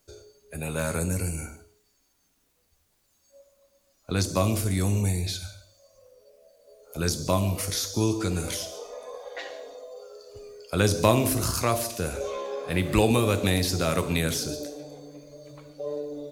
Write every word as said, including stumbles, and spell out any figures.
en hulle herinneringe. Hulle is bang vir jong mense. Hulle is bang vir skoolkinders. Hulle is bang vir grafte en die blomme wat mense daarop neersit.